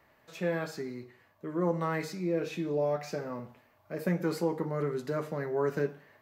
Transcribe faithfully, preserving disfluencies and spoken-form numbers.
chassis, the real nice E S U lock sound. I think this locomotive is definitely worth it.